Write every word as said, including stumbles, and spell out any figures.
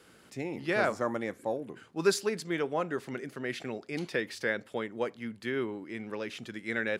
team. Yeah. There's so many have folded. Well, this leads me to wonder from an informational intake standpoint what you do in relation to the internet